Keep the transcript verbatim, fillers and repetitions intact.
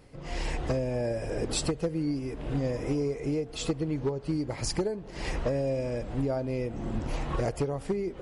تشتتفي يتشتتني قوتي بحسكرن يعني اعترافي